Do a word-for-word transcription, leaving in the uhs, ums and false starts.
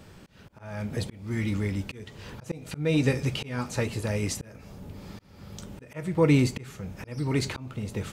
um, has been really, really good. I think for me, the, the key outtake today is that, that everybody is different and everybody's company is different.